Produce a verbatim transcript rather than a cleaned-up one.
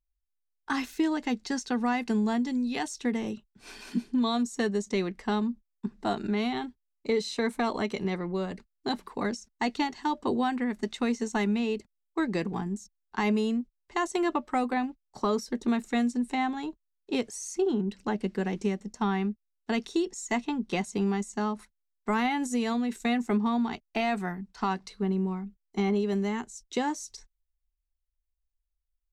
I feel like I just arrived in London yesterday. Mom said this day would come, but man, it sure felt like it never would. Of course, I can't help but wonder if the choices I made were good ones. I mean, passing up a program closer to my friends and family, it seemed like a good idea at the time, but I keep second-guessing myself. Brian's the only friend from home I ever talk to anymore, and even that's just